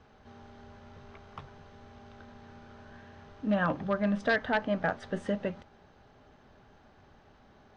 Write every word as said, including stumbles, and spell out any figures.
Now we're going to start talking about specific